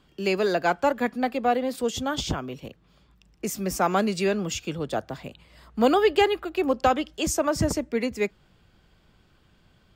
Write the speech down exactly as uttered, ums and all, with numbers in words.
Level लगातार घटना के बारे में सोचना शामिल है। इसमें सामान्य जीवन मुश्किल हो जाता है। मनोवैज्ञानिकों के मुताबिक इस समस्या से पीड़ित व्यक्ति